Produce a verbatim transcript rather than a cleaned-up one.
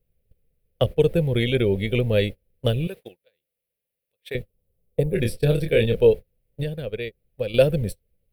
അപ്പുറത്തെ മുറിയിലെ രോഗികളുമായി നല്ല കൂട്ടായി. പക്ഷേ എന്റെ ഡിസ്ചാർജ് കഴിഞ്ഞപ്പോ ഞാൻ അവരെ വല്ലാതെ മിസ്